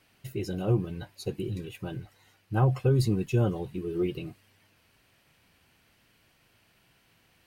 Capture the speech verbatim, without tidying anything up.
"Life is an omen," said the Englishman, now closing the journal he was reading.